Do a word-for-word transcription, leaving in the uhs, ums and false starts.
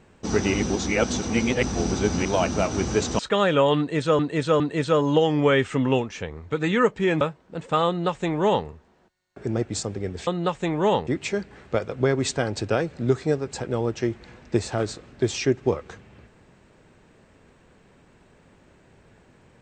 Pretty pussy absolutely exactly like that with this time. Skylon is on is on is a long way from launching, but the European and found nothing wrong. It may be something in the future, nothing wrong. future, but where we stand today, looking at the technology, this has this should work.